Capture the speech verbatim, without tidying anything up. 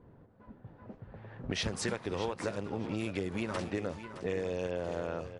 مش هنسيبها كده اهوت، لا نقوم ايه جايبين عندنا آه